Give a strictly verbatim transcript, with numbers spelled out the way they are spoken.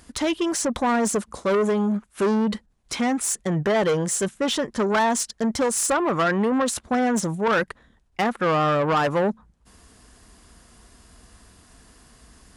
taking supplies of clothing, food, tents, and bedding sufficient to last until some of our numerous plans of work after our arrival